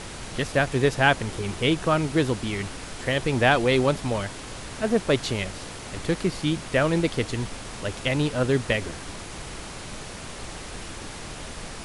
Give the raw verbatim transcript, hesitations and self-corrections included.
Just after this happened came Hakon Grizzlebeard, tramping that way once more, as if by chance, and took his seat down in the kitchen like any other beggar.